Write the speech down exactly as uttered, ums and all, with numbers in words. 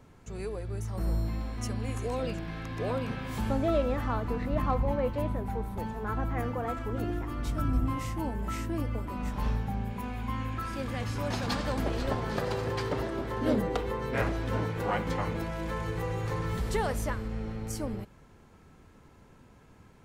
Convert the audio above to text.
属于违规操作，请立即处理。总经理您好，九十一号工位 Jason 猝死，请麻烦派人过来处理一下。这明明是我们睡过的床，现在说什么都没用了。任务完成。这下就没。